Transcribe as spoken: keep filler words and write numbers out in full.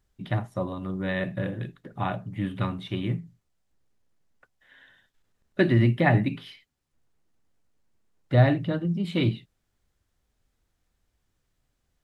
Nikah salonu ve e, a- cüzdan şeyi. Ödedik geldik. Değerli kağıt dediği şey